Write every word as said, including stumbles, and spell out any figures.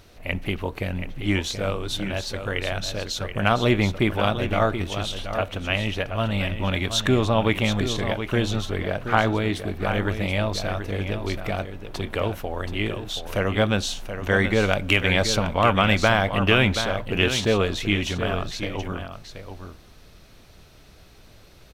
and people can and people use can those, use and that's those, a great asset. A so great we're not asset. leaving so people out in the dark. It's just tough to manage that money, and we want to get schools all we can. We've still got prisons, we've got highways, we've got everything else out there that we've got to go for and use. The federal government's very good about giving us some of our money back and doing so, but it still is huge amounts. Over